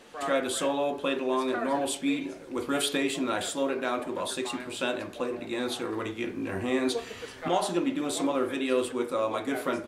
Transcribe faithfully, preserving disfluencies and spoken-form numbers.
Tried the solo, played along at normal speed with Riff Station, and I slowed it down to about sixty percent and played it again so everybody get it in their hands. I'm also going to be doing some other videos with uh, my good friend